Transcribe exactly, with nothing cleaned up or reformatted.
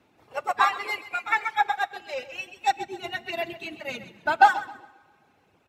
Na, paano, paano ka makabili? Eh, hindi ka binigyan ng pera ni Kindred. Baba!